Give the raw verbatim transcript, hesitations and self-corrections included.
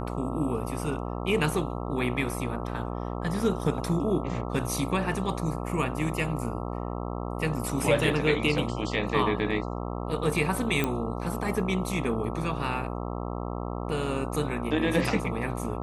突兀的，就是因为那时候我也没有喜欢他，他就是很突兀，很奇怪，他这么突突然就这样子这样子出现在那个电影出现，对对对对，而而且他是没有，他是戴着面具的，我也不知道他的真人演员是长什么样子。